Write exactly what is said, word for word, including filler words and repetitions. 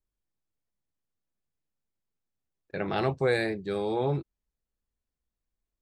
Hermano, pues yo